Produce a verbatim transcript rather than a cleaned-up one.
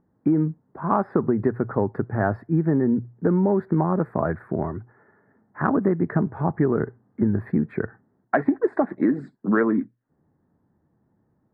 impossibly difficult to pass even in the most modified form, how would they become popular in the future? I think this stuff is really